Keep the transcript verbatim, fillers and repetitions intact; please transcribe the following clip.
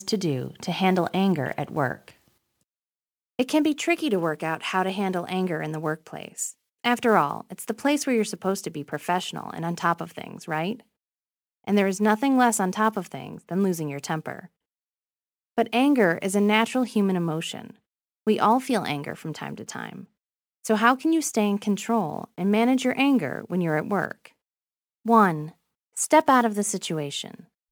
to do to handle anger at work. It can be tricky to work out how to handle anger in the workplace. After all, it's the place where you're supposed to be professional and on top of things, right? And there is nothing less on top of things than losing your temper. But anger is a natural human emotion. We all feel anger from time to time. So how can you stay in control and manage your anger when you're at work? One, step out of the situation.